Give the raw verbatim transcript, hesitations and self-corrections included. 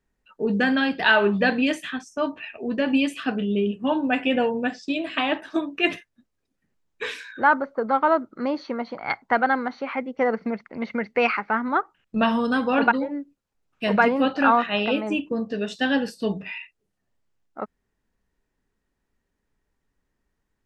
وده نايت اول، ده بيصحى الصبح وده بيصحى بالليل، هما كده وماشيين حياتهم كده. لا بس ده غلط. ماشي ماشي، طب انا ماشيه حياتي كده بس مرت... مش مرتاحه، فاهمه؟ ما هو انا برضو وبعدين كان في وبعدين فترة في اه كملي. حياتي كنت بشتغل الصبح.